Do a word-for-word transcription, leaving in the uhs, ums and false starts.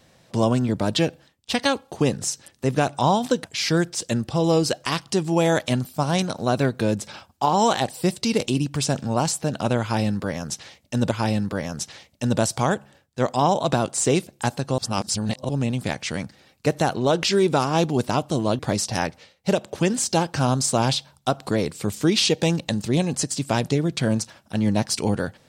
Blowing your budget? Check out Quince. They've got all the shirts and polos, activewear, and fine leather goods, all at fifty to eighty percent less than other high-end brands. And the high-end brands. And the best part? They're all about safe, ethical, sustainable manufacturing. Get that luxury vibe without the lug price tag. Hit up quince.com slash upgrade for free shipping and three sixty-five day returns on your next order.